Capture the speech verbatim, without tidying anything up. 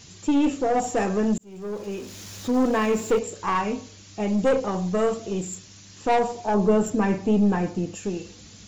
T four seven zero eight two nine six I and date of birth is fourth August nineteen ninety-three.